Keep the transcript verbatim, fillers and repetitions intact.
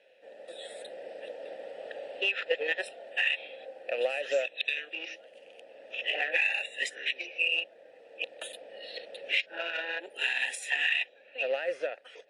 Eliza. Eliza.